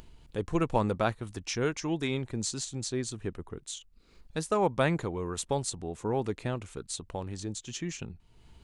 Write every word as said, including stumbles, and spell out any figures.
They put upon the back of the church all the inconsistencies of hypocrites, as though a banker were responsible for all the counterfeits upon his institution.